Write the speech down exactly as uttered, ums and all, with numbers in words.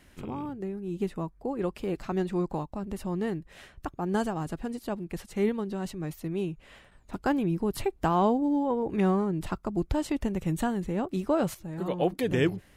그래서 음. 아, 내용이 이게 좋았고 이렇게 가면 좋을 것 같고 한데 저는 딱 만나자마자 편집자분께서 제일 먼저 하신 말씀이 작가님 이거 책 나오면 작가 못 하실 텐데 괜찮으세요? 이거였어요. 그러니까 업계 네. 내부